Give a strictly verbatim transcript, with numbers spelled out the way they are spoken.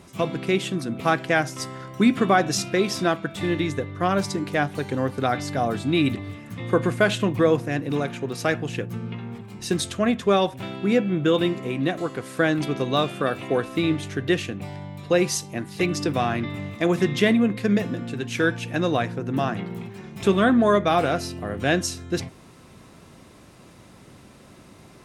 publications, and podcasts, we provide the space and opportunities that Protestant, Catholic, and Orthodox scholars need for professional growth and intellectual discipleship. Since twenty twelve, we have been building a network of friends with a love for our core themes, tradition, place, and things divine, and with a genuine commitment to the church and the life of the mind. To learn more about us, our events, this